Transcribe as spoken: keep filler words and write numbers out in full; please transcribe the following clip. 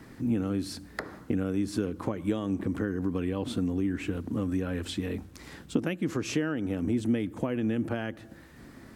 You know, he's, you know, he's uh, quite young compared to everybody else in the leadership of the I F C A. So thank you for sharing him. He's made quite an impact